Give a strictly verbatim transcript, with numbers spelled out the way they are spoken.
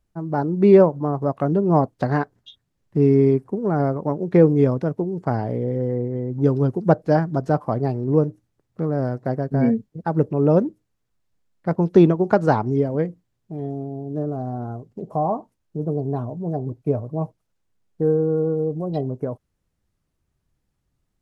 bán bia mà hoặc là nước ngọt chẳng hạn, thì cũng là họ cũng kêu nhiều, tức là cũng phải nhiều người cũng bật ra bật ra khỏi ngành luôn, tức là cái cái cái Ừ. áp lực nó lớn, các công ty nó cũng cắt giảm nhiều ấy. Ừ, nên là cũng khó, nhưng mà ngành nào cũng một ngành một kiểu đúng không, chứ mỗi ngành một kiểu.